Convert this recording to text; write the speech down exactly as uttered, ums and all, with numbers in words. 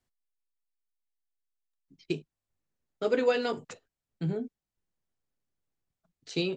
Sí. No, pero igual no. Uh-huh. Sí.